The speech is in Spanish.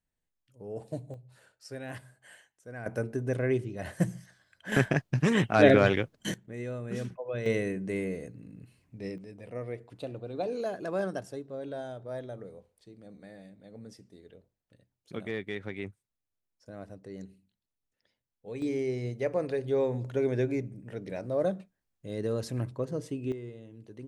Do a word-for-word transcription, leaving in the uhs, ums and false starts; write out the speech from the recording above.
Oh, suena, suena bastante terrorífica. Algo, Claro, algo. me dio, me dio un poco de, de, de- de terror escucharlo, pero igual la, la voy a anotar, ¿sabes? Para verla, para verla luego. Sí, me, me, me convenciste, yo creo. Eh, Ok, Suena, ok, Joaquín. suena bastante bien. Oye, ya pues Andrés, yo creo que me tengo que ir retirando ahora. Eh, tengo que hacer unas cosas, así que te tengo